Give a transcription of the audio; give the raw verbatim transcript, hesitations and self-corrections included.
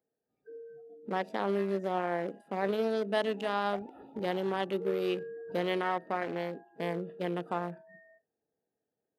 My challenges are finding a better job, getting my degree, getting our apartment, and getting a car.